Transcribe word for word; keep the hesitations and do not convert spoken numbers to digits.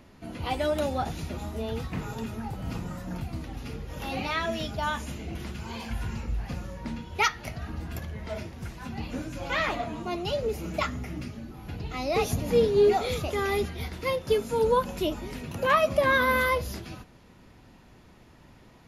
I don't know what's his name. And now we got Duck. Hi, my name is Duck. I like to see you guys. Thank you for watching. Bye guys.